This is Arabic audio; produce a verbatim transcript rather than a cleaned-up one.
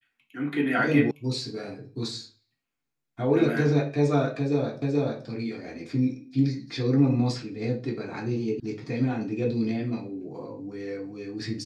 يمكن طيب يعجبني. بص بقى، بص هقول لك تمام. كذا كذا كذا كذا طريقه. يعني في في الشاورما المصري اللي هي بتبقى العاديه اللي بتتعمل عند جد ونعمه و- و- و-